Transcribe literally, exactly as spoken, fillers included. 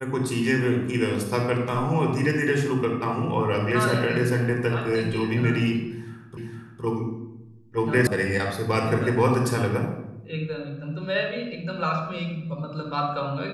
मैं कुछ चीज़ें की व्यवस्था करता हूँ और धीरे-धीरे शुरू करता हूँ और अगले हाँ, सैटरडे संडे तक जो भी मेरी प्रो प्रोग्रेस हाँ। करेंगे। आपसे बात करके एकदम। बहुत अच्छा लगा। एकदम, एकदम। तो मैं भी एकदम लास्ट में एक ब मतलब बात कहूँगा